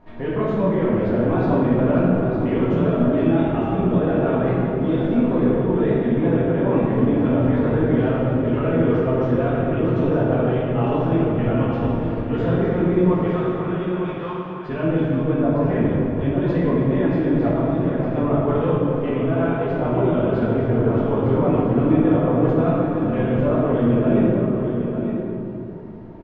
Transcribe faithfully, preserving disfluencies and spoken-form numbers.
El próximo viernes además aumentarán de ocho de la mañana a cinco de la tarde y el cinco de octubre, el día del pregón que comienza la fiesta del Pilar, el horario de los paros será de ocho de la tarde a doce de la noche. Los servicios mínimos que se disponen en el documento serán del cincuenta por ciento. Empresa y comité han sido incapaces de alcanzar un acuerdo que evitara esta huelga del servicio de transporte urbano. Finalmente la propuesta realizada por el Ayuntamiento